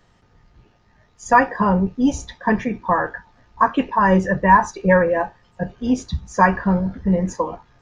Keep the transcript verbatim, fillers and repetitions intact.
Sai Kung East Country Park occupies a vast area of East Sai Kung Peninsula.